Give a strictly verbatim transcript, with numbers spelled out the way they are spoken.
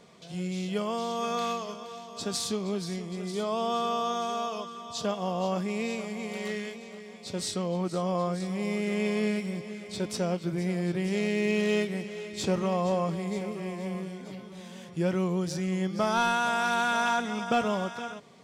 یا چه سوزی یا چه آهی، چه سودایی، چه تقدیری، چه راهی. یه روزی من برات